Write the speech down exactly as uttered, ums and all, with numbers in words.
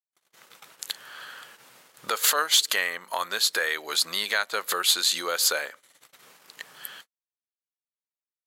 The first game on this day was Niigata versus U S A.